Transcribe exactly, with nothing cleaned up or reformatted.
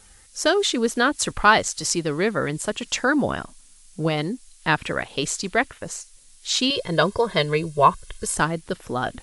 So she was not surprised to see the river in such a turmoil when, after a hasty breakfast, she and Uncle Henry walked beside the flood.